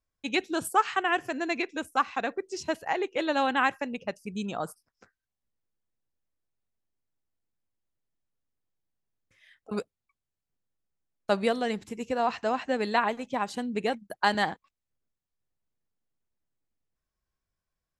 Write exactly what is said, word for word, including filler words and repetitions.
جيت للصح، انا عارفه ان انا جيت للصح، انا كنتش هسالك الا لو انا عارفه انك هتفيديني اصلا. طب طب يلا نبتدي كده واحده واحده بالله عليكي، عشان بجد انا.